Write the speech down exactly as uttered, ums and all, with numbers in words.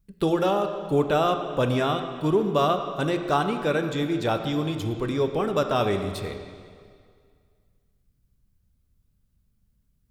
તોડા, quota, Paniya, Kurumba અને કાનીકરન જેવી જાતિઓની ઝૂંપડીઓ પણ બતાવેલી છે.